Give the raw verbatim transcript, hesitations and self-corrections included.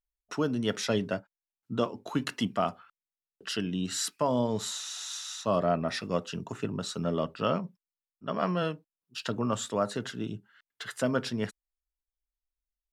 płynnie przejdę do Quick Tipa, czyli sponsora naszego odcinku, firmy Synology. No mamy szczególną sytuację, czyli czy chcemy, czy nie